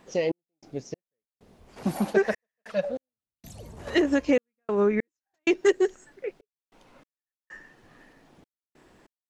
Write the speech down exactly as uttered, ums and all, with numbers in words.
to anything specific. It's okay. Well, you're